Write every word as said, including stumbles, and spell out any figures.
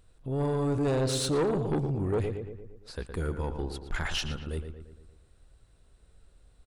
"Why, they're so hungry," said Gobobbles passionately.